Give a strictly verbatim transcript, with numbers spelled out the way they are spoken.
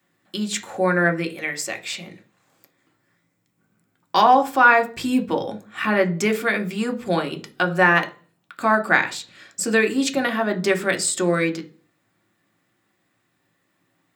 each corner of the intersection. All five people had a different viewpoint of that car crash. So they're each going to have a different story to